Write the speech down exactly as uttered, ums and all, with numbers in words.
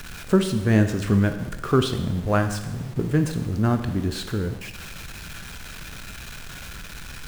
First advances were met with cursing and blasphemy, but Vincent was not to be discouraged.